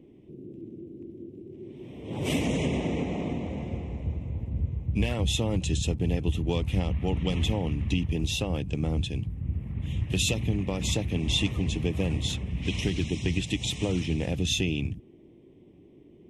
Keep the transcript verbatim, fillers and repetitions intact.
Now scientists have been able to work out what went on deep inside the mountain. The second-by-second sequence of events that triggered the biggest explosion ever seen